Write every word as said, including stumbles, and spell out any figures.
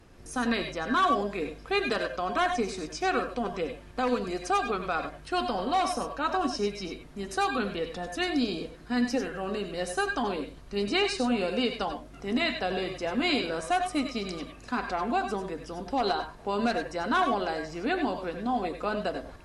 Saneja Naonge, Credit Donda Tishu, Chero Tonde, Dawuni Togumbar, Chodon Losso, Gaton Shiji, Nitogumbi, Tatrini, Hanchir Roni Messatongi, Dunje Shon Yo Liton, Deneta Le Jame, La Satsini, Katangwa Zongi Zontola, Pomer Jana Wonla, Jivimo, Noe Gondar.